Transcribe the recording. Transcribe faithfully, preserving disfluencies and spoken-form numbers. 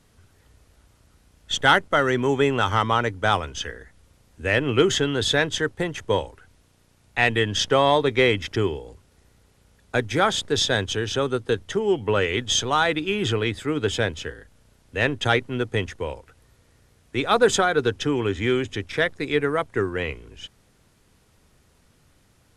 Start by removing the harmonic balancer. Then loosen the sensor pinch bolt and install the gauge tool. Adjust the sensor so that the tool blades slide easily through the sensor. Then tighten the pinch bolt. The other side of the tool is used to check the interrupter rings.